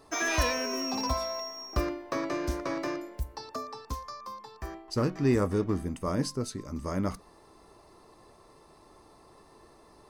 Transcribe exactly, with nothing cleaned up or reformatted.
Seit Lea Wirbelwind weiß, dass sie an Weihnachten